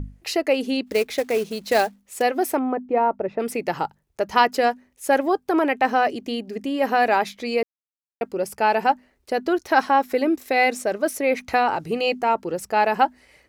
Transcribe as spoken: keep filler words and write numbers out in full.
प्रेक्षकैः प्रेक्षकैः च सर्वसम्मत्या प्रशंसितः तथा च सर्वोत्तमनटः इति द्वितीयः राष्ट्रिय पुरस्कारः, चतुर्थः फिल्म् फेर् सर्वश्रेष्ठ अभिनेता पुरस्कारः,